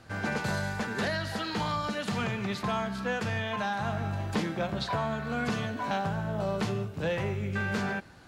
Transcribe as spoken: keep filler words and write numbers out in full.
Lesson one is when you start stepping out, you gotta start learning how to pay.